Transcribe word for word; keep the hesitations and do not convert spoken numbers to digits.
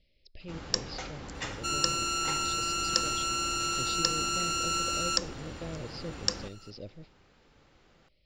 It's painful, distracting, and anxious expression as she went back over the ugly and embarrassed circumstances of her